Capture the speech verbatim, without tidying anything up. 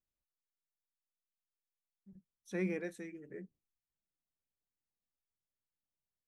सही कह रहे, सही कह रहे।